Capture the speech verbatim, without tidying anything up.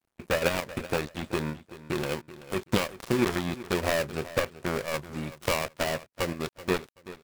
that out because you can, you know, it's not clear. You still have the texture of the crosshatch from the stick